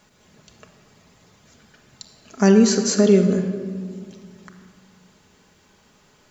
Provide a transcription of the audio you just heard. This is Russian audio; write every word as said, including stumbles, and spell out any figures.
алиса царевны